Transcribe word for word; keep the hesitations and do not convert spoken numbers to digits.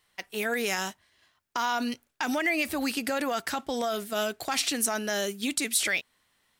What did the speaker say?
area. Um, I'm wondering if we could go to a couple of uh, questions on the YouTube stream.